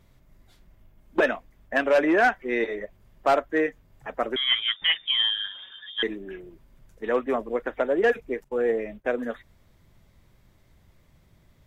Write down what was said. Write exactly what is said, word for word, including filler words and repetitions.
Bueno, en realidad, eh, parte, a partir del, de la última propuesta salarial, que fue en términos